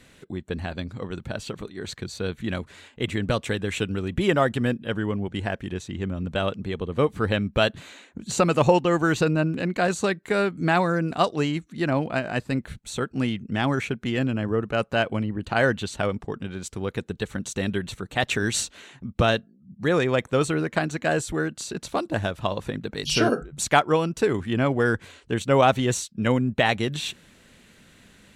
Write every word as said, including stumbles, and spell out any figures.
we've been having over the past several years because of, you know, Adrian Beltre. There shouldn't really be an argument. Everyone will be happy to see him on the ballot and be able to vote for him. But some of the holdovers and then and guys like uh, Maurer and Utley, you know, I, I think certainly Maurer should be in. And I wrote about that when he retired, just how important it is to look at the different standards for catchers. But really, like, those are the kinds of guys where it's it's fun to have Hall of Fame debates. Sure. Or Scott Rowland, too, you know, where there's no obvious known baggage.